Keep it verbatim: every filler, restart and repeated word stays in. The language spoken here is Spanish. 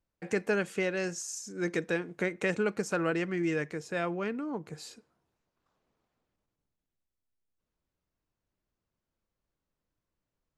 ¿A qué te refieres de que te, qué, qué es lo que salvaría mi vida? ¿Que sea bueno o que es...